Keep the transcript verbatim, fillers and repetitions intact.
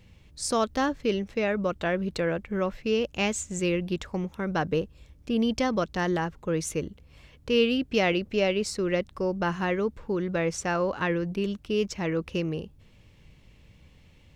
ছটা ফিল্মফেয়াৰ বঁটাৰ ভিতৰত ৰফীয়ে এছ জেৰ গীতসমূহৰ বাবে তিনিটা বঁটা লাভ কৰিছিল, তেৰী প্যাৰী প্যাৰী ছুৰট কো বাহাৰো ফুল বৰছাও আৰু দিল কে ঝাৰোখে মে।